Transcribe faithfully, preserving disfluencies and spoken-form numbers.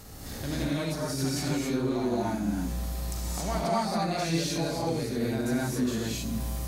I want to know your situation.